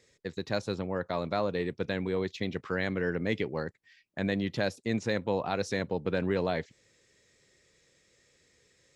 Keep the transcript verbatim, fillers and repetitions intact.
if the test doesn't work, I'll invalidate it. But then we always change a parameter to make it work. And then you test in sample, out of sample, but then real life.